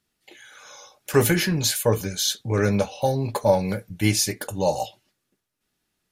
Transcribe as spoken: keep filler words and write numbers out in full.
Provisions for this were in the Hong Kong Basic Law.